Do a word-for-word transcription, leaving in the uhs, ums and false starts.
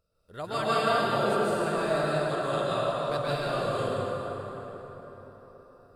రవాణా